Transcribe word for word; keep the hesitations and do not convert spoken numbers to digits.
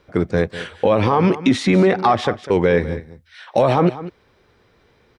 कृत है और हम इसी में आसक्त हो गए हैं और हम